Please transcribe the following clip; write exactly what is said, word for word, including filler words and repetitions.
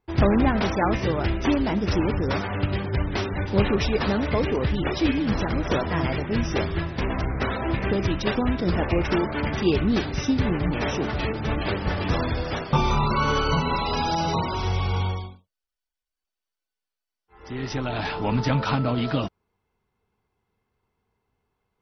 同样的绞索，艰难的抉择，魔术师能否躲避致命绞索带来的危险？科技之光正在播出，解密心灵魔术。接下来我们将看到一个